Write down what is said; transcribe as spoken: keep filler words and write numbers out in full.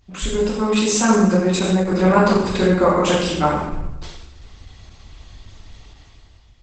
Przygotował się sam do wieczornego dramatu, który go oczekiwał.